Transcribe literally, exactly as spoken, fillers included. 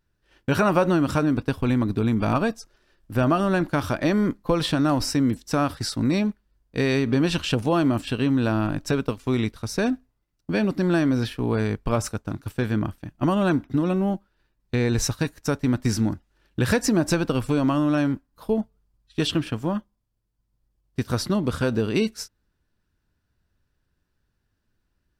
ולכן עבדנו עם אחד מבתי חולים הגדולים בארץ, ואמרנו להם ככה, הם כל שנה עושים מבצע חיסונים, במשך שבוע הם מאפשרים לצוות הרפואי להתחסן, והם נותנים להם איזשהו פרס קטן, קפה ומאפה. אמרנו להם, תנו לנו לשחק קצת עם התזמון. לחצי מהצוות הרפואי אמרנו להם, קחו, יש לכם שבוע, תתחסנו בחדר X,